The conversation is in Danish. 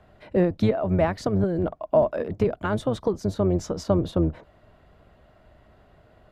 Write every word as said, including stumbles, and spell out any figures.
øh, giver opmærksomheden og øh, det grænseoverskridelsen som, som, som